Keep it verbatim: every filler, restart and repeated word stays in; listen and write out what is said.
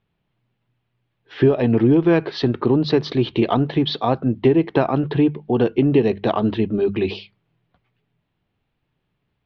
Für ein Rührwerk sind grundsätzlich die Antriebsarten direkter Antrieb oder indirekter Antrieb möglich.